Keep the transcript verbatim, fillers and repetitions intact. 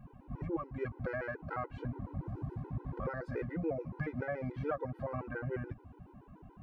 he wouldn't be a bad option. But like I said, if you want big names, you're not going to find them down here